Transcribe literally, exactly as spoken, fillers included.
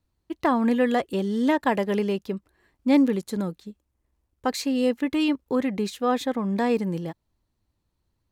ഈ ടൗണിലുള്ള എല്ലാ കടകളിലേക്കും ഞാൻ വിളിച്ചുനോക്കി, പക്ഷേ എവിടെയും ഒരു ഡിഷ് വാഷർ ഉണ്ടായിരുന്നില്ല.